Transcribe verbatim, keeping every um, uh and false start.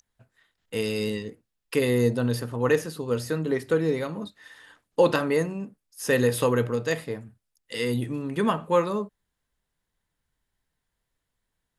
eh, que donde se favorece su versión de la historia, digamos, o también se le sobreprotege. Eh, yo, yo me acuerdo